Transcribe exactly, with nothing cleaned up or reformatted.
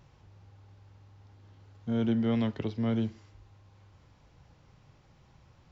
ребенок розмари